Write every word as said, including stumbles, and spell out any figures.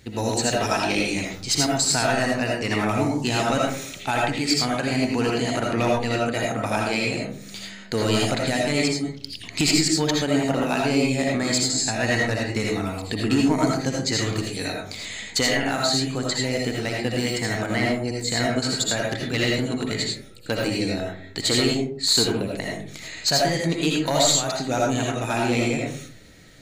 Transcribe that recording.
बहुत सारे बहाली आई है जिसमें आपको सारा जानकारी देने वाला हूँ। यहाँ पर आरटीपीएस काउंटर यानी बोले तो यहाँ पर ब्लॉक लेवल पर यहाँ पर बहाली आई है। तो यहाँ पर क्या क्या है, इसमें किस किस पोस्ट पर यहाँ पर बहाली आई है, मैं इसमें सारा जानकारी देने वाला हूँ। तो वीडियो को अंत तक जरूर देखिएगा। चैनल आप सभी को अच्छा लगे तो लाइक कर दीजिए, चैनल पर नए होंगे तो चैनल को सब्सक्राइब करके बेल आइकन को प्रेस कर दीजिएगा। तो चलिए शुरू करते हैं। साथ ही साथ में एक और स्वास्थ्य विभाग में यहाँ पर बहाली आई है